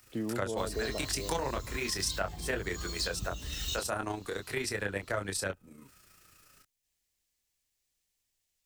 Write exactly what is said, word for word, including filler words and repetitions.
kasvua esimerkiksi koronakriisistä selviytymisestä. Tässähän on kriisi edelleen käynnissä.